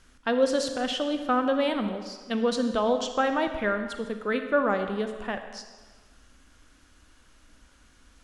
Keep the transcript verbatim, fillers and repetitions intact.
I was especially fond of animals and was indulged by my parents with a great variety of pets.